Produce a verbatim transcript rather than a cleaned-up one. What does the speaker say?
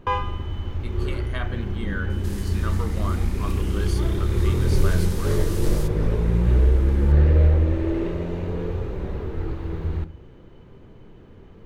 It can't happen here is number one on the list of famous last words.